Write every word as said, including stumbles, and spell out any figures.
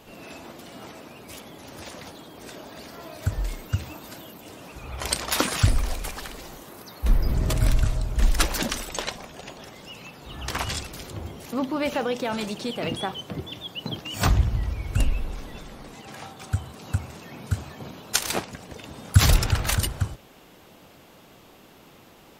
Vous pouvez fabriquer un medikit avec ça.